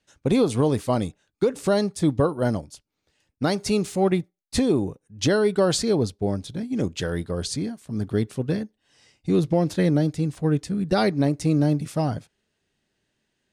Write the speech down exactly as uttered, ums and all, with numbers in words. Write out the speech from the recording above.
but he was really funny. Good friend to Burt Reynolds. nineteen forty-two, Jerry Garcia was born today. You know Jerry Garcia from the Grateful Dead. He was born today in nineteen forty-two. He died in nineteen ninety-five.